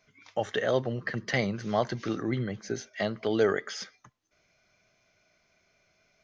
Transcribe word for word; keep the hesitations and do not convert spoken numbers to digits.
of the album contains multiple remixes and the lyrics.